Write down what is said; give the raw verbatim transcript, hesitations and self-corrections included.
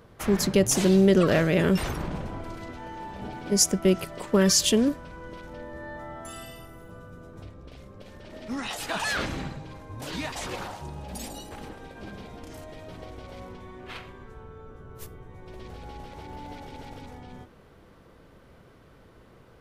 To get to the middle area is the big question.